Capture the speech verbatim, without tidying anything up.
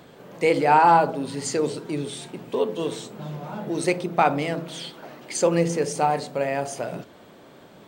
telhados e, seus, e, os, e todos os equipamentos que são necessários para essa